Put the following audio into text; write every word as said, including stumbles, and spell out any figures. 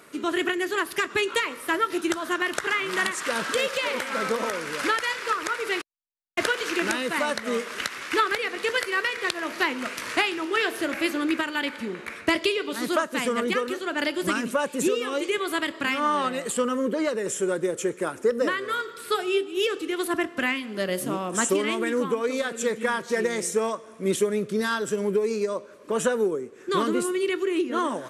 Ti potrei prendere solo la scarpa in testa, non che ti devo saper prendere. Di che? Ma no, non mi fai e poi dici che ma mi offendo. Infatti... No Maria, perché poi si lamenta che l'offendo. Ehi, non vuoi essere offeso, non mi parlare più. Perché io posso solo offenderti, anche solo per le cose ma che io io ti devo saper prendere. No, sono venuto io adesso da te a cercarti, è vero? Ma non so, io, io ti devo saper prendere, so. Ma sono venuto io a cercarti adesso? Mi sono inchinato, sono venuto io? Cosa vuoi? No, non dovevo ti... venire pure io. No.